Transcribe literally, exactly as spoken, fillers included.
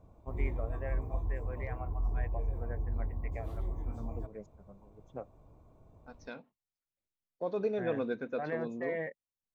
মোটামুটি দশ হাজারের মধ্যে হইলে আমার মনে হয় কক্সবাজার সিনেমাটি থেকে আমরা খুব সুন্দর মতো ঘুরে আসতে পারবো, বুঝছো? আচ্ছা, কতদিনের হ্যাঁ, জন্য যেতে চাচ্ছ তাহলে হচ্ছে বন্ধু?